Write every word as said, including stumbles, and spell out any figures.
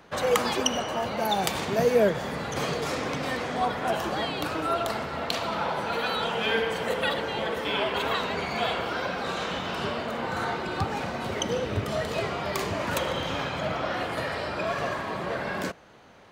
Changing the, the layer.